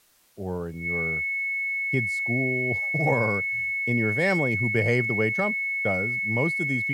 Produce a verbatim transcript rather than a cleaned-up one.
or in your kid's school or in your family who behave the way Trump does, most of these people